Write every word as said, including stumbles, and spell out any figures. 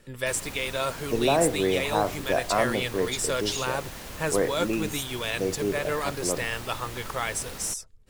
investigator who the leads the Yale Humanitarian Research Lab has worked with the U N to better understand the hunger crisis.